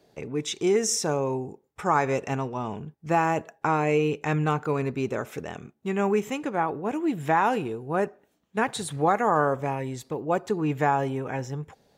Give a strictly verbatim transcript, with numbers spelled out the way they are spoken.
which is so private and alone, that I am not going to be there for them. You know, we think about, what do we value? What, not just what are our values, but what do we value as important?